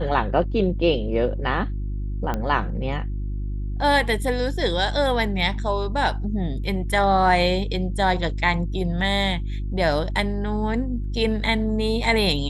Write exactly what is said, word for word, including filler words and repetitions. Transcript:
หลังๆก็กินเก่งเยอะนะหลังๆเนี้ยเออแต่ฉันรู้สึกว่าเออวันเนี้ยเขาแบบอืมเอนจอยเอนจอยกับการกินมากเดี๋ยวอันนู้นกินอันนี้อะไรอย่างเงี้ย